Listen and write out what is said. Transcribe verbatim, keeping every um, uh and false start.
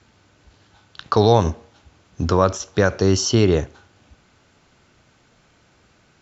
клон двадцать пятая серия